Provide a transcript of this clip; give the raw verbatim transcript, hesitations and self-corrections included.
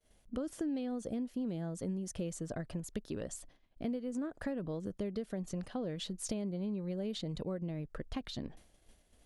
Both the males and females in these cases are conspicuous, and it is not credible that their difference in color should stand in any relation to ordinary protection.